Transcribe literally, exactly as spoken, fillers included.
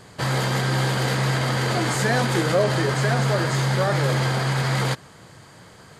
Doesn't sound too healthy. It sounds like it's struggling.